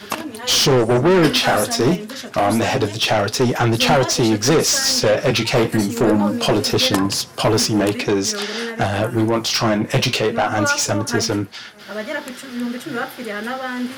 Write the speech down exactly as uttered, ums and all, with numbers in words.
Sure, well, we're a charity. I'm the head of the charity, and the charity exists to educate and inform politicians, policymakers. Uh, we want to try and educate about anti-Semitism.